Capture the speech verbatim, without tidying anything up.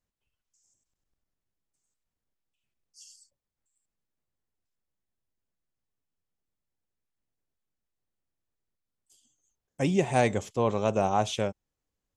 اي حاجه، فطار غدا عشاء.